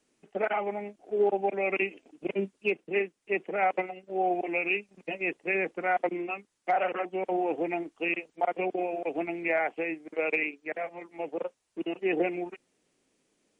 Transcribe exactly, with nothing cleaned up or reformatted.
Etravening ovaleri, etres etravening ovaleri, etres etravening karagazo ovaının ki, mado ovaının yaşayıcıları, yağmur masa, yıhemur